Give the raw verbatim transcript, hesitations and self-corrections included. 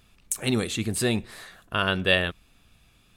Anyway, she can sing, and um,